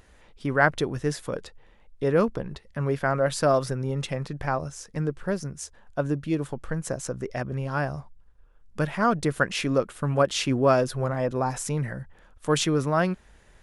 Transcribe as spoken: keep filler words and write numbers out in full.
He rapped it with his foot. It opened, and we found ourselves in the enchanted palace, in the presence of the beautiful princess of the Ebony Isle. But how different she looked from what she was when I had last seen her, for she was lying